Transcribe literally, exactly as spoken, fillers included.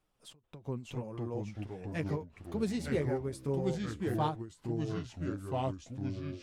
sotto controllo. Sotto controllo. Ecco, come si spiega ecco, questo come si spiega fatto? Questo, come si spiega fatto? Come si